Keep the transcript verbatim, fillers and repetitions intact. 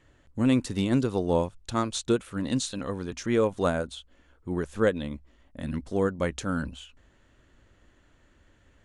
Running to the end of the loft, Tom stood for an instant over the trio of lads who were threatening and implored by turns.